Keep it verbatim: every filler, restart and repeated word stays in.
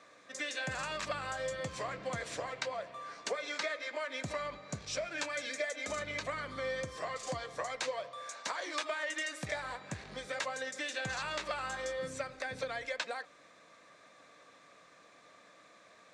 It is an empire, fraud boy, fraud boy. Where you get the money from? Show me where you get the money from, me. Fraud boy, fraud boy. How you buy this car? Mister Politician, empire. Sometimes when I get black.